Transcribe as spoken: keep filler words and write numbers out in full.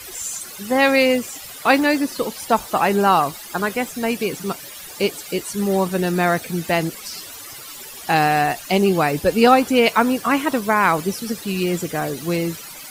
there is, I know the sort of stuff that I love, and I guess maybe it's it's it's more of an American bent uh, anyway. But the idea, I mean, I had a row, this was a few years ago, with